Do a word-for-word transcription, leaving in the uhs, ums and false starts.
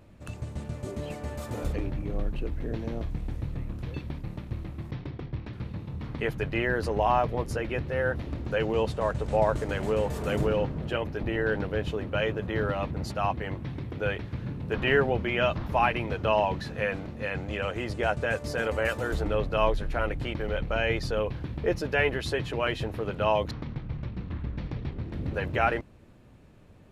About eighty yards up here now. If the deer is alive once they get there, they will start to bark, and they will they will jump the deer and eventually bay the deer up and stop him. The the deer will be up fighting the dogs, and and you know he's got that set of antlers, and those dogs are trying to keep him at bay. So it's a dangerous situation for the dogs. They've got him.